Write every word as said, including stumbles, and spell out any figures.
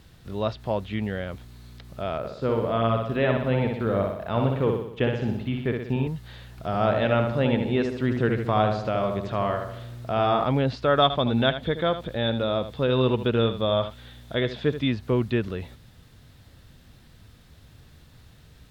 the Les Paul Junior amp. Uh, so uh, today I'm playing it through a Alnico Jensen P fifteen, uh, and I'm playing an E S three thirty-five style guitar. Uh, I'm going to start off on the neck pickup and uh, play a little bit of, uh, I guess, fifties Bo Diddley.